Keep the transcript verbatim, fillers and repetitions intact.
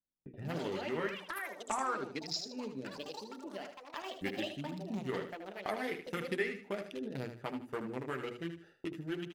Hello, George. Harley, good to see you again. Good to see you, George. All right. Good to see you, George. All right, so today's question has come from one of our listeners. It's really